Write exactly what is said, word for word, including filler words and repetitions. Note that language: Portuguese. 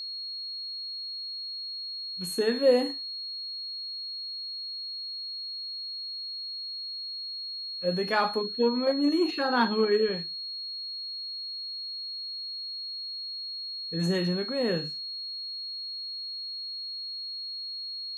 Você vê. É, daqui a pouco o povo vai me linchar na rua aí, ué. Eles Regina eu conheço.